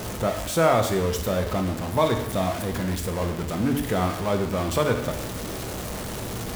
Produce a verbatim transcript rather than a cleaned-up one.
Mutta sääasioista ei kannata valittaa, eikä niistä valiteta nytkään. Laitetaan sadetta